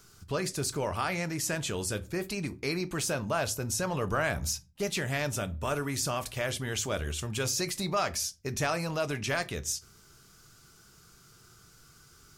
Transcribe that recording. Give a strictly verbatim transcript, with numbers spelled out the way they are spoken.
Place to score high-end essentials at fifty to eighty percent less than similar brands. Get your hands on buttery soft cashmere sweaters from just sixty bucks, Italian leather jackets,